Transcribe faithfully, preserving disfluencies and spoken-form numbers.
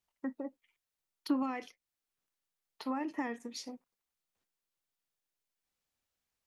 Tuval. Tuval tarzı bir şey.